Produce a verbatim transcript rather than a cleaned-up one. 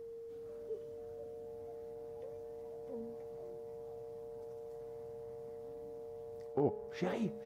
Oh, chérie.